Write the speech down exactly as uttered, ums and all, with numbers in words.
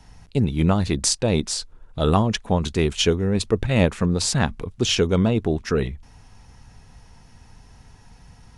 In the United States, a large quantity of sugar is prepared from the sap of the sugar maple tree.